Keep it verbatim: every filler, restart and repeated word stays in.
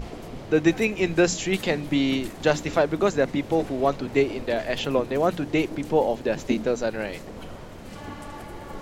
the dating industry can be justified because there are people who want to date in their echelon. They want to date people of their status, right?